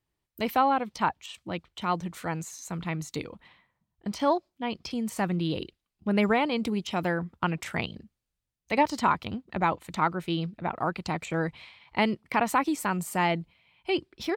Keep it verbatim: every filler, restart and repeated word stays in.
They fell out of touch, like childhood friends sometimes do, until nineteen seventy-eight, when they ran into each other on a train. They got to talking about photography, about architecture, and Karasaki-san said, "Hey, here's